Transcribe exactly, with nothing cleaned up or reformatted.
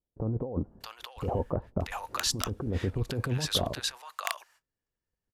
Tuo nyt on, nyt on tehokasta, tehokasta. Mutta kyllä se suhteessa, kyllä se suhteessa vakaa on.